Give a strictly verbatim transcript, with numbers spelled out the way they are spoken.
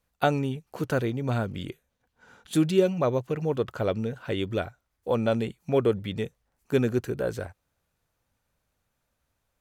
आंनि खुथारै निमाहा बियो। जुदि आं माबाफोर मदद खालामनो हायोब्ला अन्नानै मदद बिनो गोनो गोथो दाजा।